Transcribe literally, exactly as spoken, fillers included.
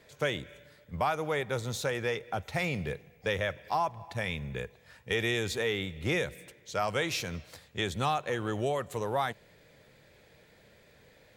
faith. And by the way, it doesn't say they attained it. They have obtained it. It is a gift. Salvation is not a reward for the right.